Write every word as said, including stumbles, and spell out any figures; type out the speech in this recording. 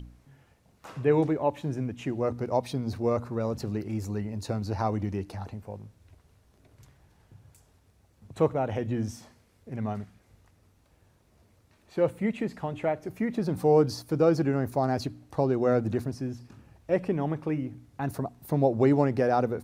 There will be options in the Qt work, but options work relatively easily in terms of how we do the accounting for them. We'll talk about hedges in a moment. So a futures contract, futures and forwards, for those that are doing finance, you're probably aware of the differences. Economically, and from, from what we want to get out of it